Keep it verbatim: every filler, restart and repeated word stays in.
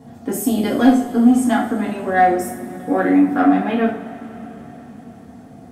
the seed, at least, at least not from anywhere I was ordering from. I might have